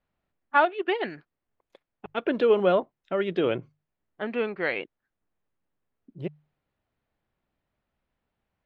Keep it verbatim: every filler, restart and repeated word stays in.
How have you been? I've been doing well. How are you doing? I'm doing great. Yeah.